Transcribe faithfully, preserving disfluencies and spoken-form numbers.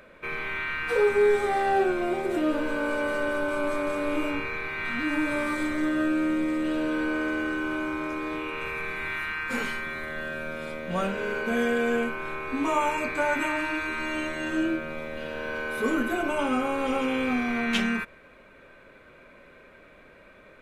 Vande Mataram सुजलाम्